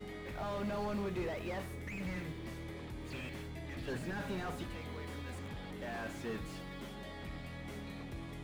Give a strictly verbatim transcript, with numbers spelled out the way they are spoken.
Oh, no one would do that. Yes. See, if there's nothing else you take away from this, yes, it's